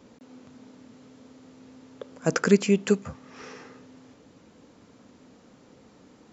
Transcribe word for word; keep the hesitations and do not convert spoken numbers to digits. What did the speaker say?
открыть ютуб